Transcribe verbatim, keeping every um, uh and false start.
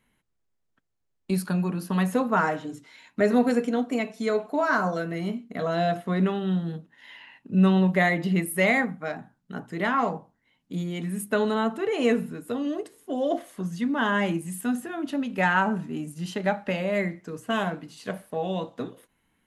E os cangurus são mais selvagens. Mas uma coisa que não tem aqui é o coala, né? Ela foi num, num lugar de reserva natural e eles estão na natureza. São muito fofos demais e são extremamente amigáveis de chegar perto, sabe? De tirar foto.